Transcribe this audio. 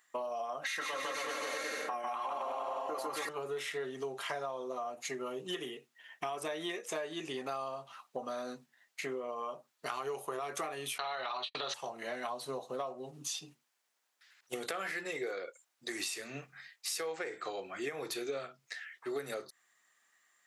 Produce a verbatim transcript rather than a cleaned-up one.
呃石河子啊，然后又从石河子市一路开到了这个伊犁，然后在伊在伊犁呢，我们这个然后又回来转了一圈，然后去了草原，然后最后回到乌鲁木齐。你们当时那个旅行消费高吗？因为我觉得如果你要